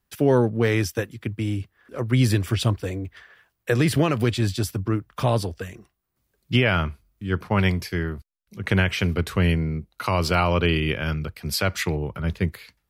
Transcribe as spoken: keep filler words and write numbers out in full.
four ways that you could be a reason for something, at least one of which is just the brute causal thing. Yeah, you're pointing to the connection between causality and the conceptual. And I think